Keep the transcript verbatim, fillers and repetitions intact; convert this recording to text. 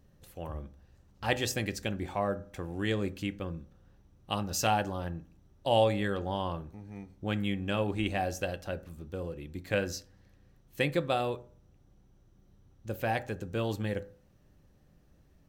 for him. I just think it's going to be hard to really keep him on the sideline all year long mm-hmm. when you know he has that type of ability. Because think about the fact that the Bills made a